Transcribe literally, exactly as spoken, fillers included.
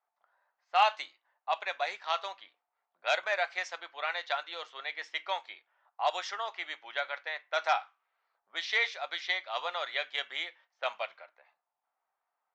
साथ ही अपने बही खातों की, घर में रखे सभी पुराने चांदी और सोने के सिक्कों की, आभूषणों की भी पूजा करते हैं तथा विशेष अभिषेक, हवन और यज्ञ भी संपन्न करते हैं।